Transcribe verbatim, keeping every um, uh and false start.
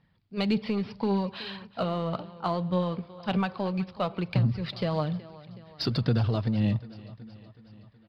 medicínsku uh, alebo farmakologickú aplikáciu v tele. Sú to teda hlavne